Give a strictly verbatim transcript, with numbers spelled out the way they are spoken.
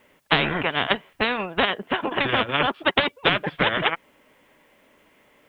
I'm gonna assume that somebody yeah, that's, that's fair.